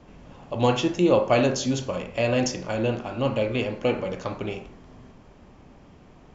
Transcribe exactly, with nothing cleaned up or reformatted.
A majority of pilots used by airlines in Ireland are not directly employed by the company